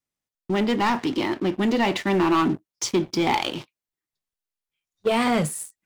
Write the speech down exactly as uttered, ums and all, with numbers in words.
when did that begin? Like, when did I turn that on? Today. Yes.